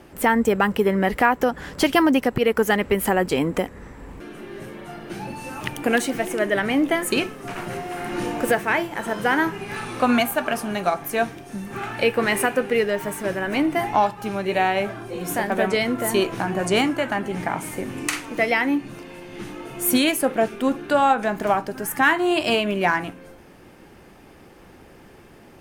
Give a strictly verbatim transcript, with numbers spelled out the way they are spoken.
e banchi del mercato, cerchiamo di capire cosa ne pensa la gente. Conosci il Festival della Mente? Sì. Cosa fai a Sarzana? Commessa presso un negozio. E com'è stato il periodo del Festival della Mente? Ottimo, direi. Tanta abbiamo... gente? Sì, tanta gente, tanti incassi. Italiani? Sì, soprattutto abbiamo trovato toscani e emiliani.